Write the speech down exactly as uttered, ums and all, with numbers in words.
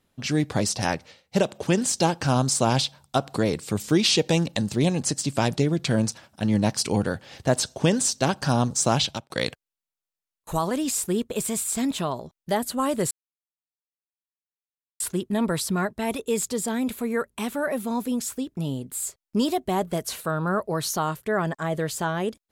luxury price tag. Hit up quince.com slash upgrade for free shipping and three sixty-five day returns on your next order. That's quince.com slash upgrade. Quality sleep is essential. That's why the Sleep Number Smart Bed is designed for your ever-evolving sleep needs. Need a bed that's firmer or softer on either side?